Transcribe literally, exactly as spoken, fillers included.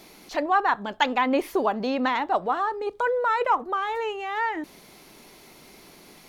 ฉันว่าแบบเหมือนแต่งงานในสวนดีไหมแบบว่ามีต้นไม้ดอกไม้อะไรเงี้ย